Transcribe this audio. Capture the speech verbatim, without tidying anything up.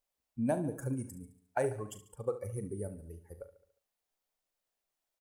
ꯅꯪꯅ ꯈꯪꯉꯤꯗꯨꯅꯤ ꯑꯩ ꯍꯧꯖꯤꯛ ꯊꯕꯛ ꯑꯍꯦꯟꯕ ꯌꯥꯝꯅ ꯂꯩ ꯍꯥꯏꯕ꯫